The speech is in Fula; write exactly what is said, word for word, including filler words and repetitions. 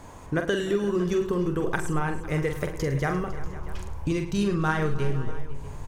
natal lewru jiwtondu dow asman e nder feccere jamma ina tiimi maayo dendu